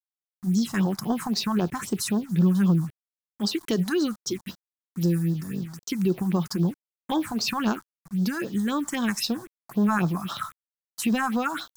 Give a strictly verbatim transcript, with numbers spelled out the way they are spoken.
différentes en fonction de la perception de l'environnement. Ensuite, tu as deux autres types de, de, de, types de comportements en fonction là, de l'interaction qu'on va avoir. Tu vas avoir